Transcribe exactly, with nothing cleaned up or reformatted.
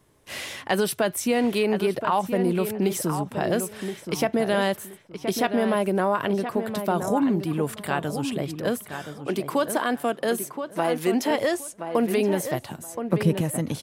Also spazieren gehen also geht spazieren auch, wenn die Luft nicht so super ist. So ich habe mir, da ich ich hab mir mal genauer angeguckt, mal warum angeguckt, die Luft gerade so schlecht ist. Und die kurze Antwort ist, weil Winter ist und wegen des Wetters. Okay, Kerstin, ich